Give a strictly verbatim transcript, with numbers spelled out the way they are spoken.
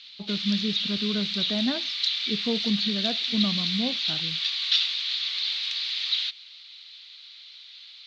altes magistratures d'Atenes i fou considerat un home molt savi.